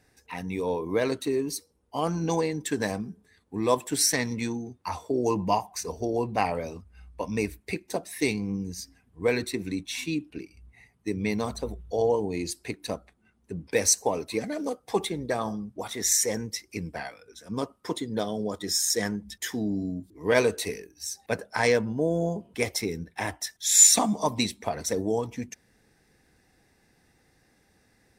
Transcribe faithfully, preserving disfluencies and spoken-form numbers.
and your relatives, unknowing to them, would love to send you a whole box, a whole barrel, but may have picked up things relatively cheaply. They may not have always picked up the best quality. And I'm not putting down what is sent in barrels. I'm not putting down what is sent to relatives. But I am more getting at some of these products. I want you to